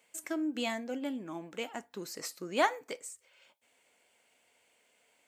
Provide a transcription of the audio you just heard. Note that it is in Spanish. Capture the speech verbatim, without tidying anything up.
cambiándole el nombre a tus estudiantes.